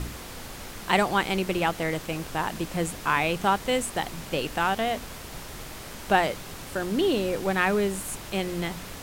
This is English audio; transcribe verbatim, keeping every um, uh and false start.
I don't want anybody out there to think that because I thought this, that they thought it. But for me, when I was in